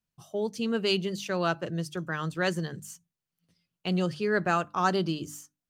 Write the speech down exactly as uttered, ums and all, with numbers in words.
A whole team of agents show up at Mister Brown's residence, and you'll hear about oddities